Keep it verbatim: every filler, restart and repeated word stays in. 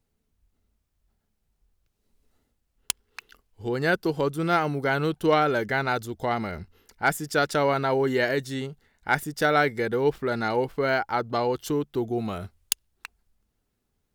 Ho nye toxɔdunu amuganutoa le Ghana dukɔa me. Asitsatsa wɔnawo yia edzi. Asitsala geɖewo ƒlena woƒe agbawo tso Togo me.